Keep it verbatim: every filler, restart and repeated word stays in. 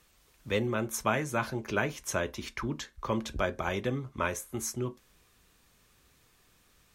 Wenn man zwei Sachen gleichzeitig tut, kommt bei beidem meistens nur